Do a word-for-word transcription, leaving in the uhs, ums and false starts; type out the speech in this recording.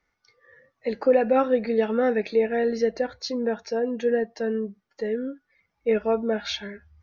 Elle collabore régulièrement avec les réalisateurs Tim Burton, Jonathan Demme et Rob Marshall.